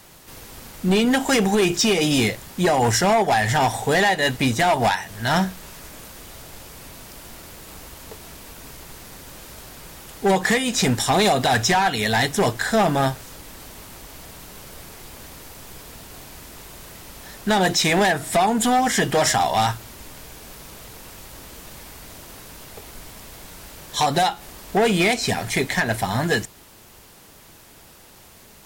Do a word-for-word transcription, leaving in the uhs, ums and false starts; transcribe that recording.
您会不会介意有时候晚上回来的比较晚呢？我可以请朋友到家里来做客吗？那么请问房租是多少啊？好的，我也想去看了房子。